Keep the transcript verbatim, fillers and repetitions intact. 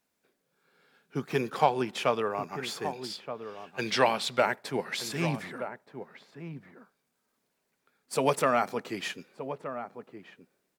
who can call each other on our sins and draw us back to our Savior. So what's our application? So what's our application?